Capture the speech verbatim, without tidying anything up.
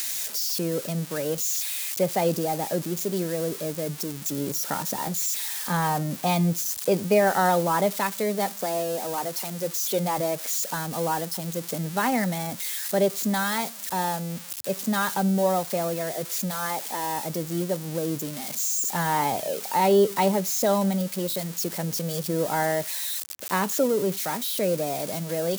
to embrace this idea that obesity really is a disease process. Um, and it, there are a lot of factors at play. A lot of times it's genetics. Um, a lot of times it's environment. But it's not um, it's not a moral failure. It's not uh, a disease of laziness. Uh, I I have so many patients who come to me who are absolutely frustrated and really